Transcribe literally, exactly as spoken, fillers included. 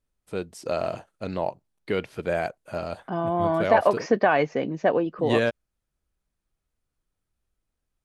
lipids uh, are not good for that. Uh, Oh, is that often, oxidizing? Is that what you call yeah,